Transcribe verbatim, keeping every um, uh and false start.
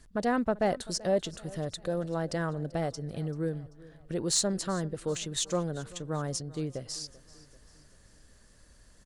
Madame Babette was urgent with her to go and lie down on the bed in the inner room, but it was some time before she was strong enough to rise and do this.